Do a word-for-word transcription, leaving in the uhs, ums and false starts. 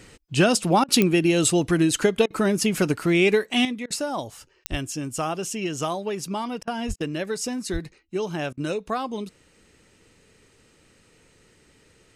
Just watching videos will produce cryptocurrency for the creator and yourself. And since Odysee is always monetized and never censored, you'll have no problems